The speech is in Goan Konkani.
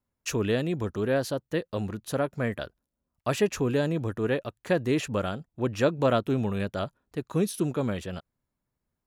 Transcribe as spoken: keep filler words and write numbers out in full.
छोले आनी भटुरे आसात ते अमृतसराक मेळटात. अशे छोले आनी भटुरे अख्ख्या देशभरांत वो जगभरांतूय म्हणूं येता, ते खंयच तुमकां मेळचेनात.